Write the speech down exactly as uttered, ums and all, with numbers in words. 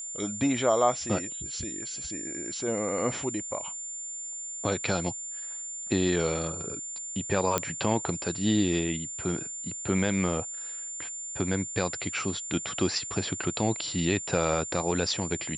Euh, Déjà là, Ouais, c'est c'est c'est c'est- c'est un, un faux départ. ouais, carrément. Et euh, il perdra du temps, comme tu as dit, et il peut, il peut même, euh, peut même perdre quelque chose de tout aussi précieux que le temps, qui est ta, ta relation avec lui.